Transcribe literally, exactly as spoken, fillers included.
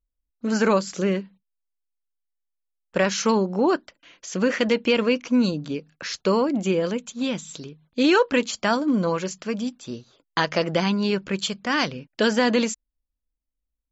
Взрослые. Прошел год с выхода первой книги «Что делать, если?». Ее прочитало множество детей. А когда они ее прочитали, то задали